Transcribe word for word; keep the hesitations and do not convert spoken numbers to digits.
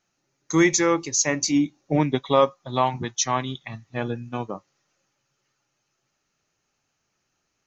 Guido Casenti owned the club along with Johnny and Helen Nova.